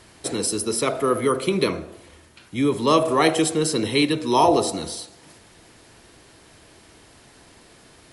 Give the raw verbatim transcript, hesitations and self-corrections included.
Righteousness is the scepter of your kingdom. You have loved righteousness and hated lawlessness.